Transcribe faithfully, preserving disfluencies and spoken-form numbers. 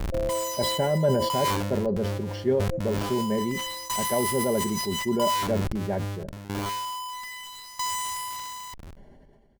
Està amenaçat per la destrucció del seu medi a causa de l'agricultura d'artillatge.